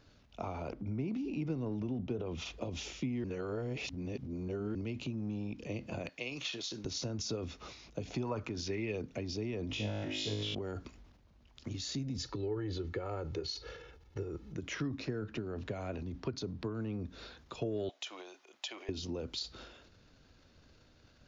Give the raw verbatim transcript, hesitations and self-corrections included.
uh, maybe even a little bit of, of fear there, nerd, making me uh, anxious in the sense of, I feel like Isaiah, Isaiah in chapter six, where you see these glories of God, this the the true character of God, and he puts a burning coal to his, to his lips.